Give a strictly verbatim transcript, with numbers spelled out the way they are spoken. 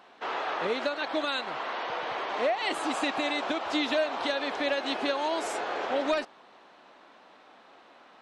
Et il donne à Coman. Et si c'était les deux petits jeunes qui avaient fait la différence, on voit...